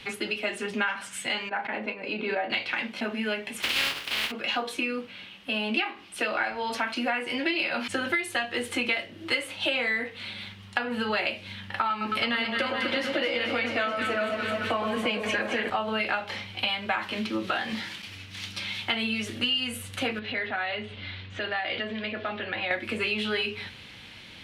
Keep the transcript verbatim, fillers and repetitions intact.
Obviously because there's masks and that kind of thing that you do at nighttime. I hope you like this video. I hope it helps you. And yeah, so I will talk to you guys in the video. So the first step is to get this hair out of the way. Um, and I don't put, just put it in a ponytail because it'll fall in the sink, so I put it all the way up and back into a bun. And I use these type of hair ties so that it doesn't make a bump in my hair, because I usually